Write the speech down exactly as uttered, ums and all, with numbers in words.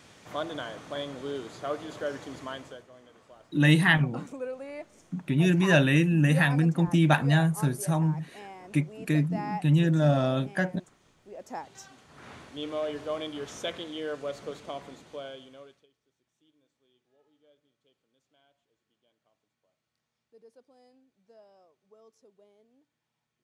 Fun tonight, playing loose. How would you describe your team's mindset going into this last? Lấy hàng kiểu như bây giờ lấy lấy hàng bên công ty bạn nhá, rồi xong cái cái kiểu như là các Nemo, you're going into your second year of West Coast Conference play. You know what it takes to succeed in this league. What will you guys need to take from this match as you begin conference play? The discipline, the will to win.